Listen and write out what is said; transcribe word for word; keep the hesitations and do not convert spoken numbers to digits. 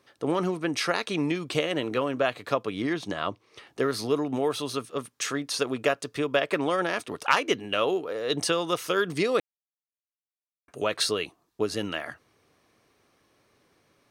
the one who've been tracking New Canon going back a couple years now, there was little morsels of, of treats that we got to peel back and learn afterwards. I didn't know until the third viewing. Wexley was in there.